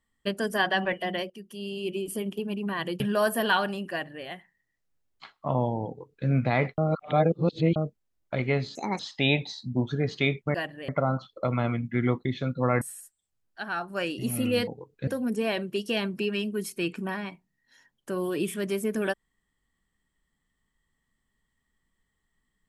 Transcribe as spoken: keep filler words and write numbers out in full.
ये तो ज्यादा बेटर है क्योंकि रिसेंटली मेरी मैरिज लॉज अलाउ नहीं कर रहे हैं। ओ इन दैट हमारे को चाहिए आई गेस स्टेट्स दूसरे स्टेट में कर रहे हैं। ट्रांसफर आई मीन रिलोकेशन थोड़ा। हाँ वही इसीलिए हम्म, तो मुझे एमपी के एमपी में ही कुछ देखना है। तो इस वजह से थोड़ा